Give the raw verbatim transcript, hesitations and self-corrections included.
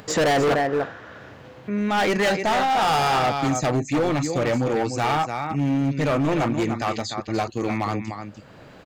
sorella. sorella. Ma in realtà, in realtà pensavo più a una storia amorosa, amorosa mh, però non ambientata sul lato romantico.